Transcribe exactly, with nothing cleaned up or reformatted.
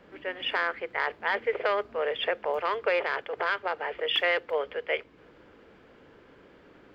جنوب شرقی در بعضی ساعات بارش باران، گاهی رعد و برق و وزش باد و